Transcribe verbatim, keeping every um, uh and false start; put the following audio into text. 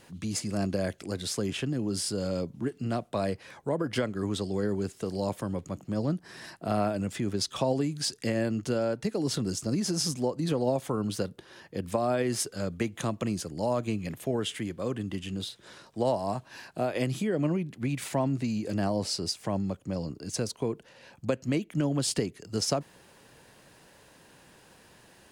B C Land Act legislation. It was uh, written up by Robert Junger, who's a lawyer with the law firm of Macmillan, uh, and a few of his colleagues. And uh, take a listen to this. Now, these this is law, these are law firms that advise uh, big companies in logging and forestry about Indigenous law. Uh, and here, I'm going to read, read from the analysis from Macmillan. It says, quote, "But make no mistake, the sub..."